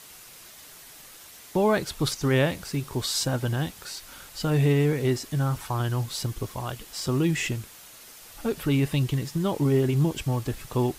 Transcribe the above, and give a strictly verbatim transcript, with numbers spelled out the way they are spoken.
four x plus three x equals seven x, so here it is in our final simplified solution. Hopefully you're thinking it's not really much more difficult